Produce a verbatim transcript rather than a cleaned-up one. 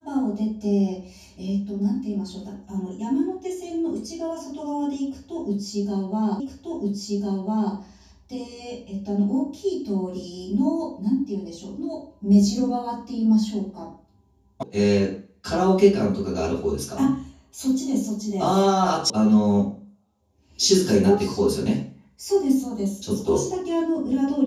を出て、えっと、なんて言いましょう、あの山手線の内側、外側で行くと内側、行くと内側、で、えっと、あの大きい通りの、なんて言うんでしょう、の目白側って言いましょうか。えー、カラオケ館とかがある方ですか？あ、そっちです、そっちです。ああ、あの、静かになっていく方ですよね。そうです、そうです。ちょっと少しだけあの裏通